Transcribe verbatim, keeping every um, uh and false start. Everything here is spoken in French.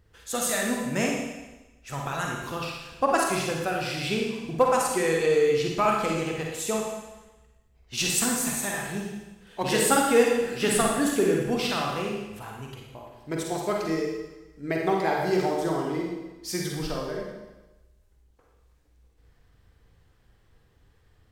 Ça, c'est à nous, mais je vais en parler à mes proches. Pas parce que je vais me faire juger ou pas parce que euh, j'ai peur qu'il y ait des répercussions. Je sens que ça sert à rien. Okay. Je sens que je sens plus que le bouche à oreille va amener quelque part. Mais tu penses pas que les... maintenant que la vie est rendue en ligne, c'est du bouche à oreille?